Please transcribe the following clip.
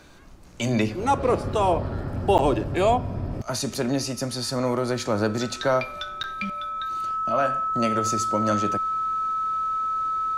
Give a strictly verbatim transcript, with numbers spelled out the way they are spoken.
Indy. Naprosto v pohodě, jo? Asi před měsícem se se mnou rozešla Zebřička, ale někdo si vzpomněl, že tak